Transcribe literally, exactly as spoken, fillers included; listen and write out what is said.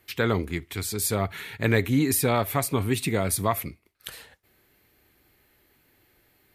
Stellung gibt. Das ist ja, Energie ist ja fast noch wichtiger als Waffen.